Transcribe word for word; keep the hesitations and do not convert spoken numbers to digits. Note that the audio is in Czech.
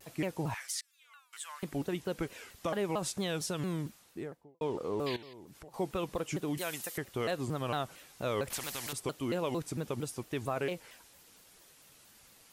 taky jako hezký poutavý klipy. Tady vlastně jsem jako pochopil, proč je to udělaný tak, jak to je. To znamená, chceme tam dostat tu hlavu, chceme tam dostat ty vary.